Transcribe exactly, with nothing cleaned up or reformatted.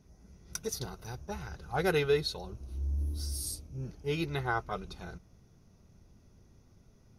it's not that bad. I got a very solid eight and a half out of ten.